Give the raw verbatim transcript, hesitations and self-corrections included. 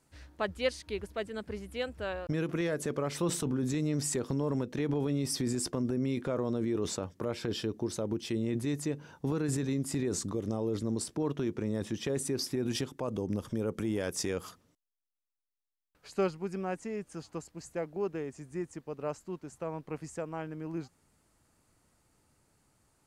поддержки господина президента. Мероприятие прошло с соблюдением всех норм и требований в связи с пандемией коронавируса. Прошедшие курс обучения дети выразили интерес к горнолыжному спорту и принять участие в следующих подобных мероприятиях. Что ж, будем надеяться, что спустя годы эти дети подрастут и станут профессиональными лыжниками.